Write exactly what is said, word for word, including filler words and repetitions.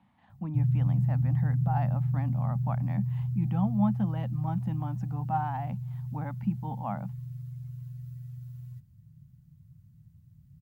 when your feelings have been hurt by a friend or a partner. You don't want to let months and months go by where people are